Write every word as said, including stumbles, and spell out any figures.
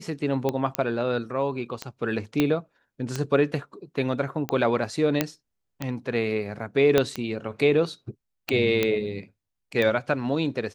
se tiene un poco más para el lado del rock y cosas por el estilo. Entonces por ahí te, te encontrás con colaboraciones entre raperos y rockeros que, que de verdad están muy interesantes.